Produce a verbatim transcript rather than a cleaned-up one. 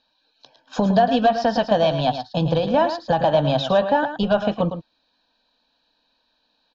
Fundà diverses acadèmies, entre elles l'Acadèmia Sueca, i va fer